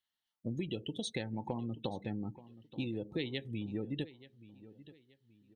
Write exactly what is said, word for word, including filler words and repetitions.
Un video a tutto schermo con Totem, il player video di The